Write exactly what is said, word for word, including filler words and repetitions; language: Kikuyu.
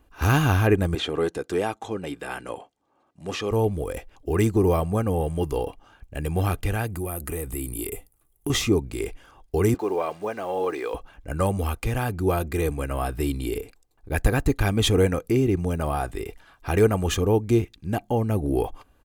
Haha harĩ na mĩcoro ĩtatũ ya kona ithano. Mũcoro ũmwe ũrĩ igũrũ wa mwena wa ũmotho na nĩ mũhake rangi wa grey thĩinĩ. Ũcio ũngĩ ũrĩ igũrũ wa mwena wa ũrĩo na no mũhake rangi wa grey mwena wa thĩinĩ. Gatagatĩ ka mĩcoro ĩno ĩrĩ mwena wa thĩ harĩ ona mũcoro ũngĩ na onaguo